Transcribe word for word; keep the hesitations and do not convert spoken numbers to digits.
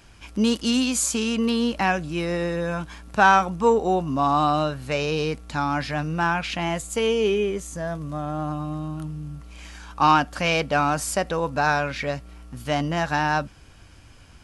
ni ici ni ailleurs, par beau ou mauvais temps, je marche incessamment. Entrez dans cette auberge vénérable,